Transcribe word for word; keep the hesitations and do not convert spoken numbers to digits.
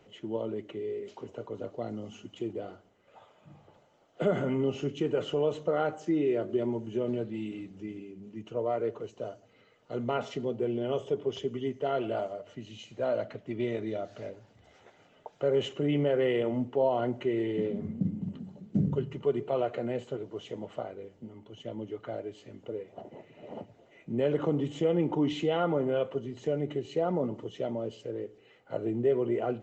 ci vuole che questa cosa qua non succeda, non succeda solo a sprazzi, e abbiamo bisogno di, di, di trovare questa, al massimo delle nostre possibilità, la fisicità e la cattiveria per, per esprimere un po' anche quel tipo di pallacanestro che possiamo fare. Non possiamo giocare sempre nelle condizioni in cui siamo e nella posizione che siamo, non possiamo essere arrendevoli al